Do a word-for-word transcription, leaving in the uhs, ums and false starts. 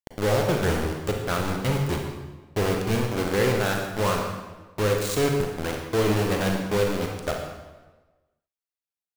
The elephant room was found empty, till it came to the very last one, where it showed him like poison and unpoisoning stuff.